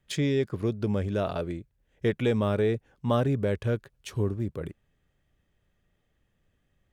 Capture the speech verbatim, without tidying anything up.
પછી એક વૃદ્ધ મહિલા આવી એટલે મારે મારી બેઠક છોડવી પડી.